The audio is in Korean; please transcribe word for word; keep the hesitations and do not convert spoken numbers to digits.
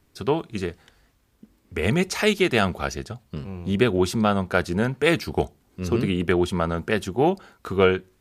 저도 이제 매매 차익에 대한 과세죠. 음. 이백오십만 원까지는 빼주고 음. 소득이 이백오십만 원 빼주고 그걸